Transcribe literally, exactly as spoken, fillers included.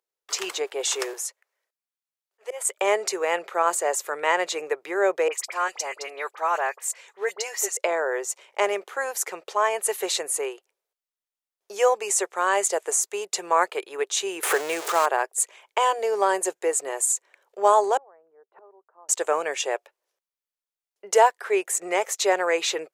strategic issues. This end-to-end process for managing the bureau-based content in your products reduces errors and improves compliance efficiency. You'll be surprised at the speed to market you achieve for new products and new lines of business, while lowering your total cost of ownership. Duck Creek's next-generation